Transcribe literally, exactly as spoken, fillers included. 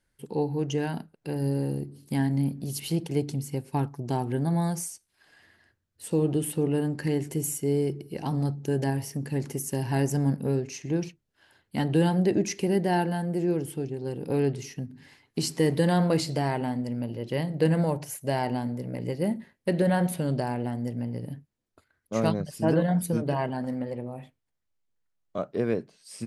O hoca e, yani hiçbir şekilde kimseye farklı davranamaz. Sorduğu soruların kalitesi, anlattığı dersin kalitesi her zaman ölçülür. Yani dönemde üç kere değerlendiriyoruz hocaları, öyle düşün. İşte dönem başı değerlendirmeleri, dönem ortası değerlendirmeleri ve dönem sonu değerlendirmeleri. Şu an Aynen. mesela Sizin dönem sonu sizin değerlendirmeleri var. A- evet,